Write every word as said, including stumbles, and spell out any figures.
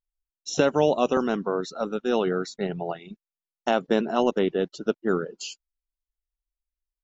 Several other members of the Villiers family have been elevated to the peerage.